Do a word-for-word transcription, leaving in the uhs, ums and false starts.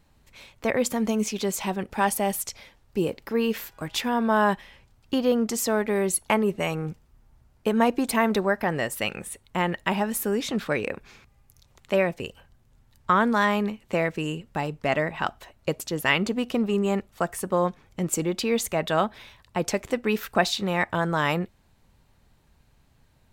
There are some things you just haven't processed, be it grief or trauma, eating disorders, anything. It might be time to work on those things, and I have a solution for you. Therapy. Online therapy by BetterHelp. It's designed to be convenient, flexible, and suited to your schedule. I took the brief questionnaire online.